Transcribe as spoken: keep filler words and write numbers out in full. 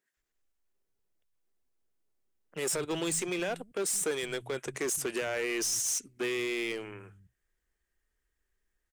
Es algo muy similar, pues teniendo en cuenta que esto ya es de,